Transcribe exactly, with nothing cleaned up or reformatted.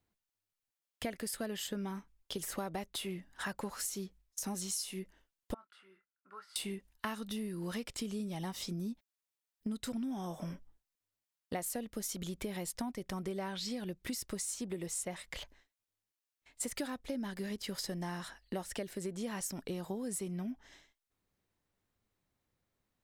Quel que soit le chemin, qu'il soit battu, raccourci, sans issue, pentu, bossu, ardu ou rectiligne à l'infini, nous tournons en rond. La seule possibilité restante étant d'élargir le plus possible le cercle. C'est ce que rappelait Marguerite Yourcenar lorsqu'elle faisait dire à son héros, Zénon,